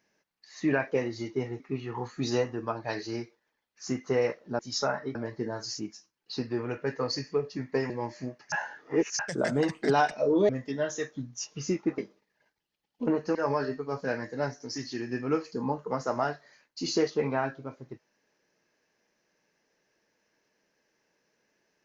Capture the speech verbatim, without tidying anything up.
sur laquelle j'étais, que je refusais de m'engager, c'était l'apprentissage et la maintenance du site. Je développais ton site web, tu me payes, je m'en fous. La, la ouais, maintenance, c'est plus difficile que honnêtement, moi, je ne peux pas faire la maintenance. Ton site, je le développe, je te montre comment ça marche. Tu cherches un gars qui va faire tes